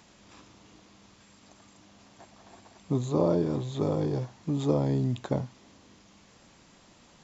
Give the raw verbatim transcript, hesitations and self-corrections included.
зая зая заинька